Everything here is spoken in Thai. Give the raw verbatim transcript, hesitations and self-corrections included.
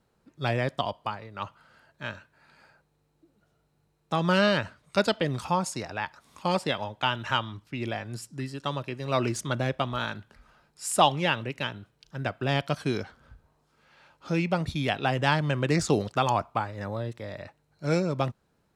รายได้ต่อไปเนาะอ่ะต่อมาก็จะเป็นข้อเสียแหละข้อเสียของการทำ freelance digital marketing เรา list มาได้ประมาณสองอย่างด้วยกันอันดับแรกก็คือเฮ้ยบางทีอะรายได้มันไม่ได้สูงตลอดไปนะเว้ยแกเออบาง